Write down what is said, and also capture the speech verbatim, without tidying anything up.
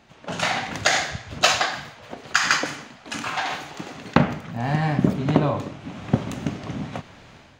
À, ini loh.